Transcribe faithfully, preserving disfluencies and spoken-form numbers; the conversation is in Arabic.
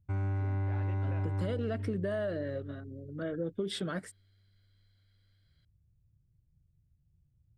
يعني انت. بتهيألي الأكل ده ما ما ما ياكلش معاك